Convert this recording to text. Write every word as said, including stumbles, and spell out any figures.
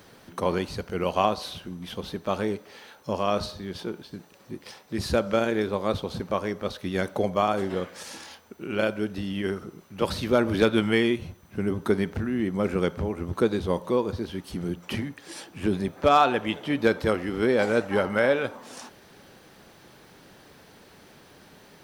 Corneille qui s'appelle Horace, où ils sont séparés. Horace, les Sabins et les Horaces sont séparés parce qu'il y a un combat. Et l'un de dit Dorcival vous a nommé, je ne vous connais plus, et moi je réponds je vous connais encore, et c'est ce qui me tue. Je n'ai pas l'habitude d'interviewer Alain Duhamel.